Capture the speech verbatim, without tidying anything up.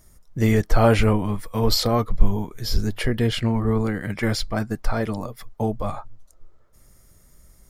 The Itajo of Osogbo is the traditional ruler addressed by the title of Oba.